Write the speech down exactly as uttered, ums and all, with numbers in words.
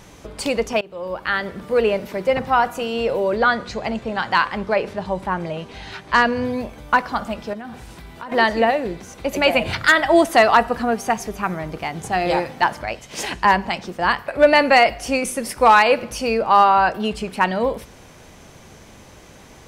to the table, and brilliant for a dinner party or lunch or anything like that, and great for the whole family. Um, I can't thank you enough. I've learned loads. It's amazing. Again. And also, I've become obsessed with tamarind again, so yeah. that's great. Um, thank you for that. But remember to subscribe to our YouTube channel.